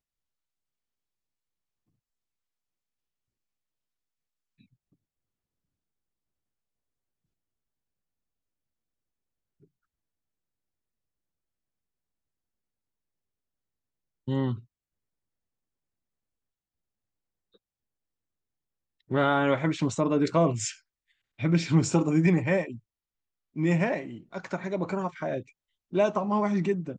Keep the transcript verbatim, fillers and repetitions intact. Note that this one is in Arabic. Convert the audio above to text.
امم ما انا ما بحبش المستردة دي خالص. ما بحبش المستردة دي, دي نهائي. نهائي اكتر حاجه بكرهها في حياتي. لا طعمها وحش جدا.